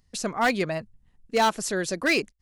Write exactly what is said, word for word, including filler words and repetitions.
some argument, the officers agreed.